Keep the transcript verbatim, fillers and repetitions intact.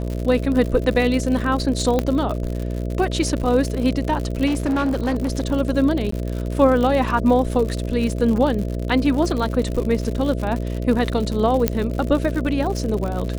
Wakem had put the Baileys in the house and sold them up, but she supposed he did that to please the man that lent Mister Tulliver the money, for a lawyer had more folks to please than one, and he wasn't likely to put Mister Tulliver, who had gone to law with him, above everybody else in the world.